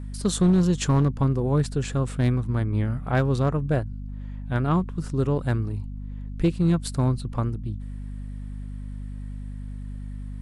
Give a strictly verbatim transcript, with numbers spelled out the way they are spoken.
Just as soon as it shone upon the oyster-shell frame of my mirror, I was out of bed, and out with little Emily, picking up stones upon the beach.